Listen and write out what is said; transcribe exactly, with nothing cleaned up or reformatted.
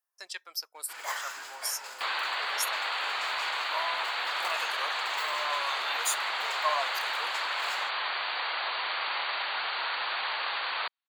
să începem să construim așa frumos povestea. Bună tuturor! Eu sunt Paul.